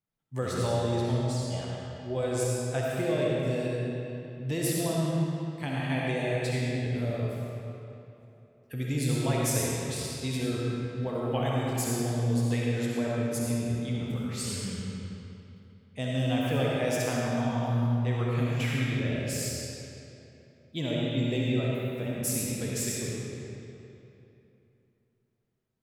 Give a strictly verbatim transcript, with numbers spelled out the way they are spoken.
versus all these ones yeah. was I feel like the this one kind of had the attitude of, I mean, these are lightsabers. These are what are widely considered one of the most dangerous weapons in the universe. And then I feel like as time went on, they were kind of treated as, you know, they'd be like fancy, basically.